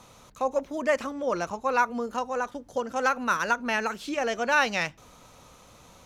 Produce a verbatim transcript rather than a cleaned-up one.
เขาก็พูดได้ทั้งหมดแหละเขาก็รักมึงเขาก็รักทุกคนเขารักหมารักแมวรักเหี้ยอะไรก็ได้ไง